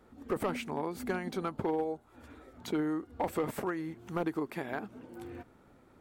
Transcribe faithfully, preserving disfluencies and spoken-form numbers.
professionals going to Nepal to offer free medical care.